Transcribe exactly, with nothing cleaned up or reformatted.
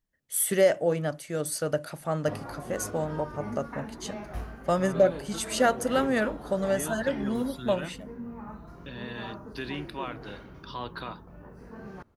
Süre oynatıyor o sırada kafandaki kafes bomba patlatmak için. Falan biz bak hiçbir şey hatırlamıyorum. Konu Şeyi vesaire hatırlıyor bunu musun İrem? unutmamışım. Ee, drink vardı. Halka.